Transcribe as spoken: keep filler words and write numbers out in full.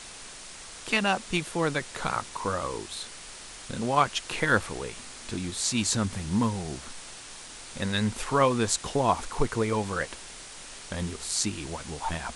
Get up before the cock crows, and watch carefully till you see something move, and then throw this cloth quickly over it, and you'll see what will happen.